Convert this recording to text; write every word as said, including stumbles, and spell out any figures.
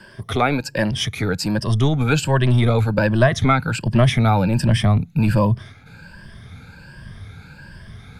Climate and Security. Met als doel bewustwording hierover bij beleidsmakers op nationaal en internationaal niveau.